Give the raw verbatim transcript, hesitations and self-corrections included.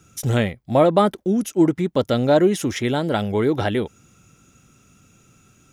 न्हय, मळबांत ऊंच उडपी पतंगारूय सुशीलान रांगोळ्यो घाल्यो.